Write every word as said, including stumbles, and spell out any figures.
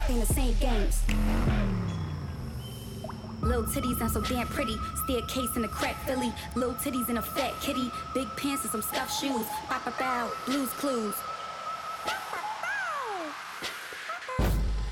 in the same games. Little titties not so damn pretty. Staircase in a crack Philly. Little titties in a fat kitty. Big pants and some stuffed shoes. Bop a bow, Blue's Clues.